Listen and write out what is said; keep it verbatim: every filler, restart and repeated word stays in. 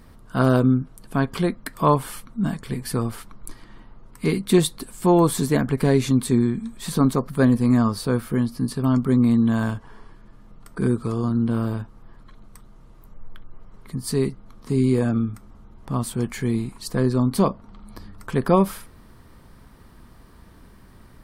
Um, if I click off, that clicks off. It just forces the application to sit on top of anything else. So for instance, if I bring in uh, Google, and uh, you can see the um, password tree stays on top. Click off,